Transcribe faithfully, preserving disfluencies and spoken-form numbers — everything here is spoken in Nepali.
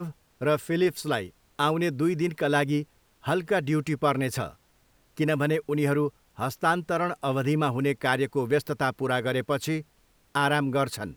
र फिलिप्सलाई आउने दुई दिनका लागि हल्का ड्युटी पर्नेछ किनभने उनीहरू हस्तान्तरण अवधिमा हुने कार्यको व्यस्तता पुरा गरेपछि आराम गर्छन्।